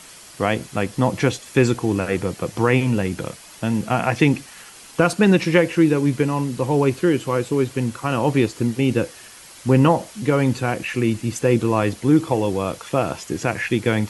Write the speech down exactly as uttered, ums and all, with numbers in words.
right? Like not just physical labor, but brain labor. And I, I think that's been the trajectory that we've been on the whole way through. It's why it's always been kind of obvious to me that we're not going to actually destabilize blue collar work first. It's actually going